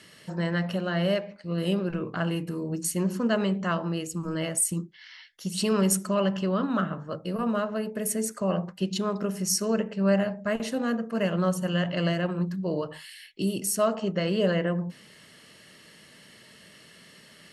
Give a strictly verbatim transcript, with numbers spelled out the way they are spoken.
né? Naquela época, eu lembro ali do ensino fundamental mesmo, né? Assim, que tinha uma escola que eu amava. Eu amava ir para essa escola, porque tinha uma professora que eu era apaixonada por ela. Nossa, ela, ela era muito boa. E só que daí ela era um